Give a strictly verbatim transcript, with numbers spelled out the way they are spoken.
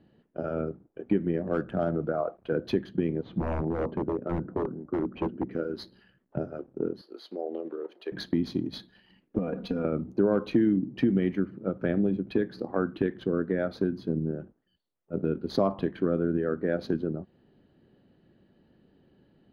uh, give me a hard time about uh, ticks being a small, relatively unimportant group just because uh, the, the small number of tick species. But uh, there are two two major uh, families of ticks: the hard ticks, or ergacids, and the uh, the, the soft ticks, rather, the ergacids and the